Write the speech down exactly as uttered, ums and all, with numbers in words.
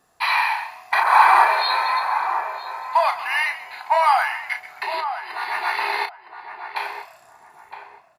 Lucky Spike!